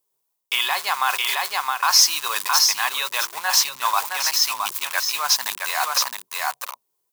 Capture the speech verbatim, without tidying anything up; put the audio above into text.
El Haya Market ha sido el escenario de algunas innovaciones significativas en el teatro.